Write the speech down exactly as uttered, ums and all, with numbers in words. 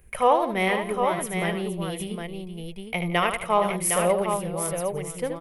Call a man who wants money needy, and not call him so when he wants wisdom?